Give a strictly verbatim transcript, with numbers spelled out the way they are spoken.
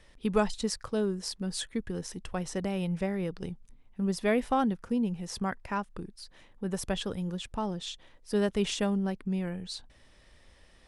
He brushed his clothes most scrupulously twice a day invariably, and was very fond of cleaning his smart calf boots with a special English polish, so that they shone like mirrors.